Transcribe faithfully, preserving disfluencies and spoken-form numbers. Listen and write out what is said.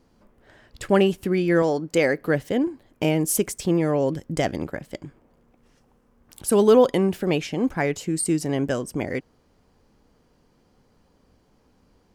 twenty-three-year-old Derek Griffin, and sixteen-year-old Devin Griffin. So a little information prior to Susan and Bill's marriage.